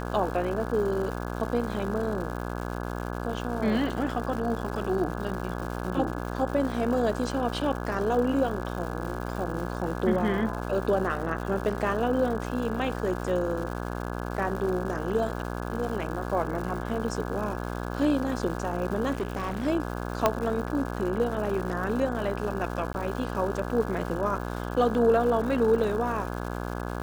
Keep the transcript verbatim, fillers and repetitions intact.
ออกตอนนี้ก็คือเขาเป็นไฮเมอร์ก็ชอบอืมเขาก็ดูเขาก็ดูเรื่องนี้เขาเขาเป็นไฮเมอร์ที่ชอบชอบการเล่าเรื่องของของของตัวเออตัวหนังอ่ะมันเป็นการเล่าเรื่องที่ไม่เคยเจอการดูหนังเรื่องเรื่องไหนมาก่อนมันทำให้รู้สึกว่าเฮ้ยน่าสนใจมันน่าติดตามเฮ้ยเขากำลังพูดถึงเรื่องอะไรอยู่นะเรื่องอะไรลำดับต่อไปที่เขาจะพูดหมายถึงว่าเราดูแล้วเราไม่รู้เลยว่า